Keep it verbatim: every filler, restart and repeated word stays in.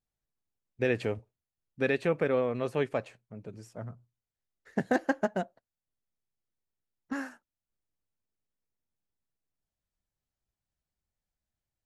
Derecho. Derecho, pero no soy facho. Entonces, ajá.